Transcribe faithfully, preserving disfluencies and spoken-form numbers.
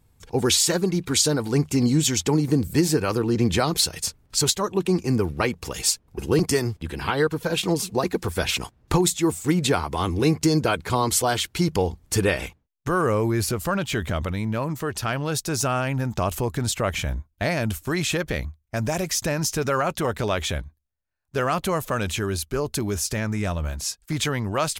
Over seventy percent of LinkedIn users don't even visit other leading job sites. So start looking in the right place. With LinkedIn, you can hire professionals like a professional. Post your free job on linkedin dot com slash people today. Burrow is a furniture company known for timeless design and thoughtful construction, and free shipping, and that extends to their outdoor collection. Their outdoor furniture is built to withstand the elements, featuring rust